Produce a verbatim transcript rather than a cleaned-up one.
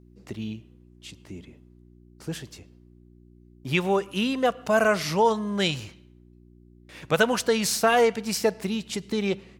три, четыре. Слышите? Его имя пораженный. Потому что Исайя пятьдесят три, четыре